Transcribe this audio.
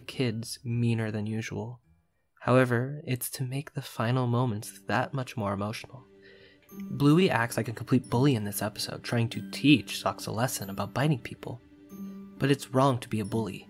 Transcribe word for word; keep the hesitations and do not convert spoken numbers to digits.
kids meaner than usual. However, it's to make the final moments that much more emotional. Bluey acts like a complete bully in this episode, trying to teach Socks a lesson about biting people. But it's wrong to be a bully.